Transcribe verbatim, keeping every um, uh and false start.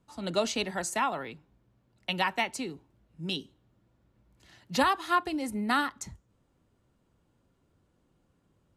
also negotiated her salary and got that too. Me. Job hopping is not